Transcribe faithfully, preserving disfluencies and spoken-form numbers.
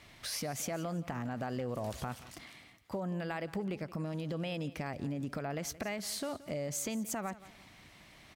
Russia si allontana dall'Europa, con la Repubblica come ogni domenica in edicola all'Espresso, eh, senza vaccini.